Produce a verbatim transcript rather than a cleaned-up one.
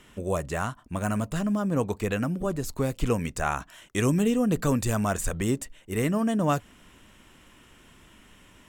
mũgwanja magana matano ma mĩrongo kenda na mũgwanja square kilometer. Ĩrũmĩrĩirwo nĩ kaunti ya Marsabit ĩrĩa ĩna ũnene wa